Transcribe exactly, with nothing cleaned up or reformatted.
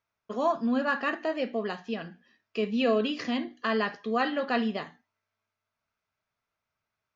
Otorgó nueva carta de población, que dio origen a la actual localidad.